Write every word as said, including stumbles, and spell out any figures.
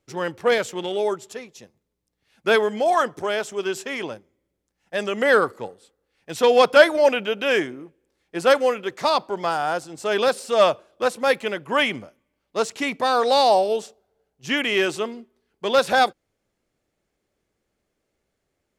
were impressed with the Lord's teaching. They were more impressed with His healing and the miracles. And so what they wanted to do is they wanted to compromise and say, let's, uh, let's make an agreement. Let's keep our laws, Judaism, but let's have